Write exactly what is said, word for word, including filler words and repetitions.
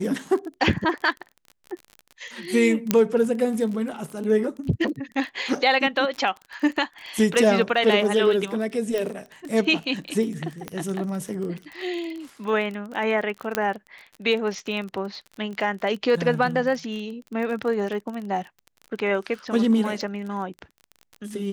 Sí, voy por esa canción. Bueno, hasta luego. Ya la cantó, chao. Sí, Preciso chao. por ahí la Pero pues deja lo seguro es con último. la que cierra. Epa, Sí. sí, sí, sí, eso es lo más seguro. Bueno, ahí a recordar viejos tiempos. Me encanta. ¿Y qué otras Ajá. bandas así me, me podrías recomendar? Porque veo que somos Oye, como de mira, esa misma vibe. Ujú. sí,